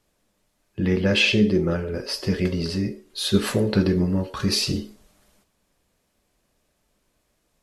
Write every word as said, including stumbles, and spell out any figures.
Les lâchers des mâles stérilisés se font à des moments précis.